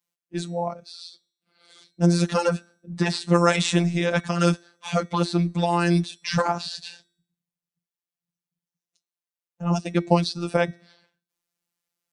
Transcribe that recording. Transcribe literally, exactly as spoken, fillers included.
is wise. And there's a kind of desperation here, a kind of hopeless and blind trust. And I think it points to the fact